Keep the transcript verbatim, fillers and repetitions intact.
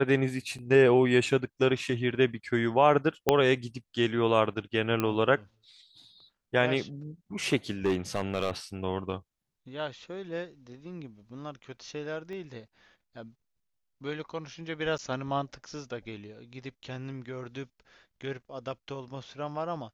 Karadeniz içinde o yaşadıkları şehirde bir köyü vardır. Oraya gidip geliyorlardır genel Hı. olarak. Ya, Yani ş- bu şekilde insanlar aslında orada. ya şöyle dediğin gibi bunlar kötü şeyler değil de ya böyle konuşunca biraz hani mantıksız da geliyor. Gidip kendim gördüp görüp adapte olma sürem var ama